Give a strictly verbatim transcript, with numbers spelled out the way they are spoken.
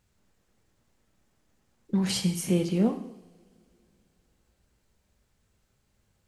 Uy, ¿en serio?